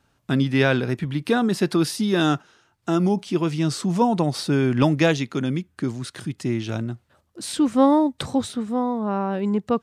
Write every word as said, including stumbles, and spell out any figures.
un idéal républicain, mais c'est aussi un, un mot qui revient souvent dans ce langage économique que vous scrutez, Jeanne. Souvent, trop souvent, à une époque